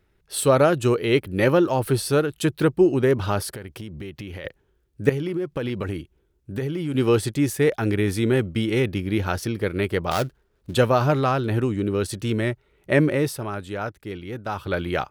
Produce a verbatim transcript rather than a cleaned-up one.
स्वरा, जो एक naval officer चित्रप्पु Uday Bhaskar की बेटी है, देहली में पली बढ़ी। दिल्ली यूनिवर्सिटी से अंग्रेज़ी में बी ए डिग्री हासिल करने के बाद जवाहर लाल नेहरू यूनिवर्सिटी में एम ए समाजियात के लिए दाखिला लिया।